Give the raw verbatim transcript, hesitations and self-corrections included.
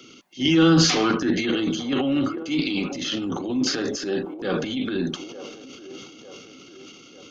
Hier sollte die Regierung die ethischen Grundsätze der Bibel